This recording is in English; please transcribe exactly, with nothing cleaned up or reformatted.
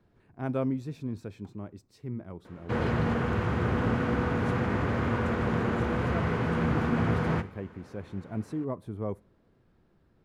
And our musician in session tonight is Tim Elson. K P Sessions, and see what we're up to as well.